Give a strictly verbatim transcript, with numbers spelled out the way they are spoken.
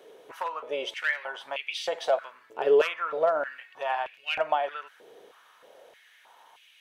full of these trailers, maybe six of them. I later learned that one of my little